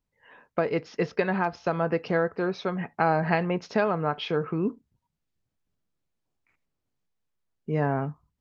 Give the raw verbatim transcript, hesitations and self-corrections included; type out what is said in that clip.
but it's it's gonna have some of the characters from uh, Handmaid's Tale. I'm not sure who. Yeah.